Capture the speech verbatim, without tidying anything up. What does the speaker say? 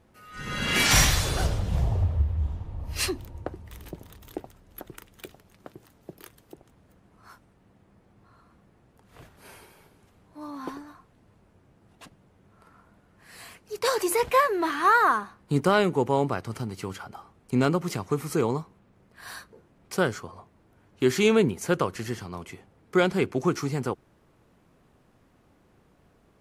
我完了！你到底在干嘛？你答应过帮我摆脱他的纠缠的，你难道不想恢复自由了？再说了，也是因为你才导致这场闹剧，不然他也不会出现在我。